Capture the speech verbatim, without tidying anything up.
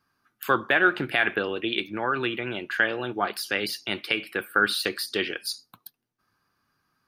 For better compatibility, ignore leading and trailing whitespace and take the first six digits.